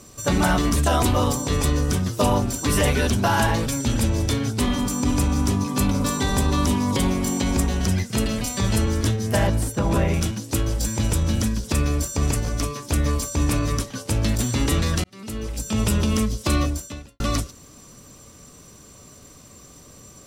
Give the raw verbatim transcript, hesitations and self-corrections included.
The mountains tumble before we say goodbye. That's the way.